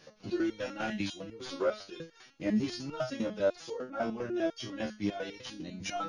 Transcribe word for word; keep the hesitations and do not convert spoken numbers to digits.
during the nineties when he was arrested, and he's nothing of that sort. I learned that through an F B I agent named John